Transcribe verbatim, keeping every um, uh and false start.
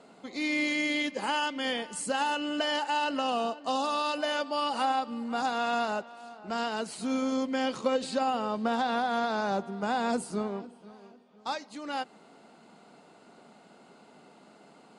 اید همه صل علی آل محمد معصوم خوش آمد معصوم. آی جونم